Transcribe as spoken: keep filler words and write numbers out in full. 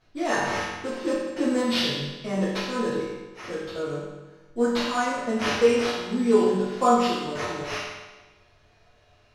Yes, the fifth dimension and eternity, said Toto, where time and space reel into functionlessness.